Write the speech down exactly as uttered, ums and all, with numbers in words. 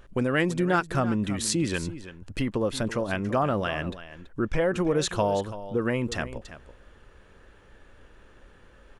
When the rains do not come in due season, the people of central Anganaland repair to what is called the Rain Temple.